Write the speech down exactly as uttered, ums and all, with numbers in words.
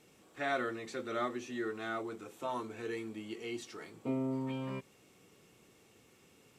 pattern, except that obviously you're now with the thumb hitting the A string.